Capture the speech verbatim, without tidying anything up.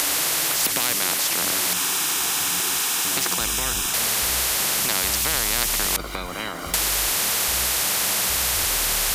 Spymaster. He's Clint Barton. No, he's very accurate with a bow and arrow.